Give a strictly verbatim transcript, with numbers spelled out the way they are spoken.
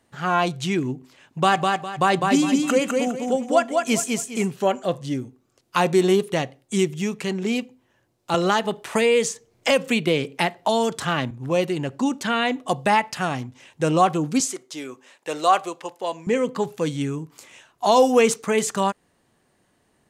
hide you, but, but by, by being grateful for what is, is in front of you. I believe that if you can live a life of praise every day, at all time, whether in a good time or bad time, the Lord will visit you. The Lord will perform miracles for you. Always praise God.